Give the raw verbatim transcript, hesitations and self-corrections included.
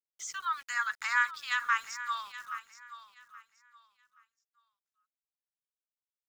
Se o nome dela é a que é a mais nova.